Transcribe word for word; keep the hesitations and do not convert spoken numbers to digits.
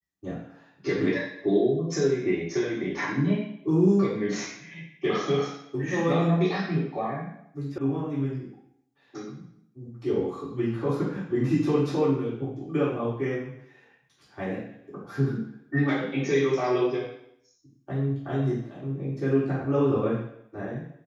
Dạ. Kiểu người ta cố chơi để chơi để thắng ấy, Ừ, còn mình kiểu đúng rồi, nó mình nó bị áp lực quá. mình chơi đúng không thì mình Đúng. kiểu kh- mình không mình đi chôn chôn được cũng cũng được mà, ok, hay đấy. Kiểu Nhưng mà anh chơi Dota lâu chưa? anh anh thì anh anh chơi Dota cũng lâu rồi đấy.